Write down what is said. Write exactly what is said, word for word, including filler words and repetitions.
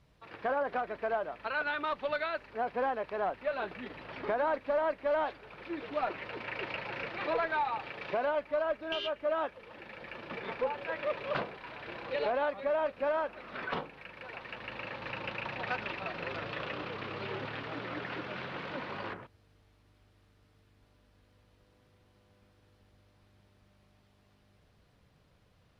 كرارة كاكا كرارة كرارة ما فلقات؟ لا كرارة كرارة يلا نجيب كرار كرار كرار جيب واحد فلقات كرار كرار جنبه كرار كرار كرار كرار